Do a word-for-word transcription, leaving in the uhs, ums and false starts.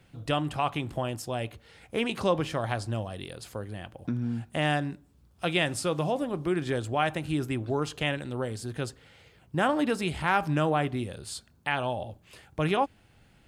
dumb talking points like Amy Klobuchar has no ideas, for example. Mm-hmm. And again, so the whole thing with Buttigieg, why I think he is the worst candidate in the race, is because not only does he have no ideas at all, but he also